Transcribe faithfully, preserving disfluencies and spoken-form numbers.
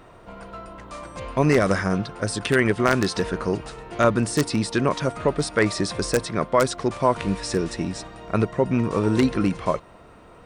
On the other hand, as securing of land is difficult, urban cities do not have proper spaces for setting up bicycle parking facilities, and the problem of illegally parked